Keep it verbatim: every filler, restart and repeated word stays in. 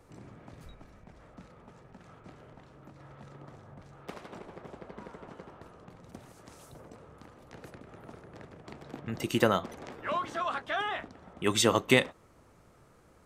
음,敵いたな。容疑者を発見。